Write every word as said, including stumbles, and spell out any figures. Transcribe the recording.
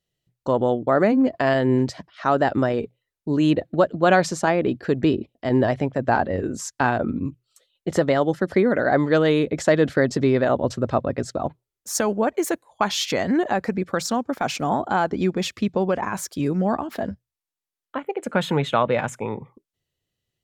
global warming and how that might lead, what, what our society could be. And I think that that is, um, it's available for pre-order. I'm really excited for it to be available to the public as well. So what is a question, uh, could be personal or professional, uh, that you wish people would ask you more often? I think it's a question we should all be asking